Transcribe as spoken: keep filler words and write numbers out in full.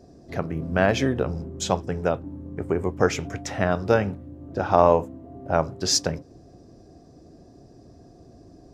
can be measured, and something that if we have a person pretending to have um, distinct